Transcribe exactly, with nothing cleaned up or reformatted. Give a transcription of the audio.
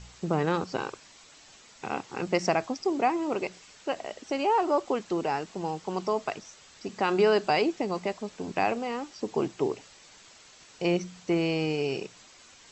Bueno, o sea, a, a empezar a acostumbrarme porque eh, sería algo cultural, como, como todo país. Si cambio de país, tengo que acostumbrarme a su cultura. Este,